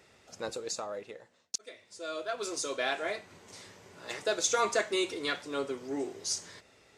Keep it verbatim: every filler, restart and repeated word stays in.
And that's what we saw right here. Okay, so that wasn't so bad, right? You have to have a strong technique and you have to know the rules.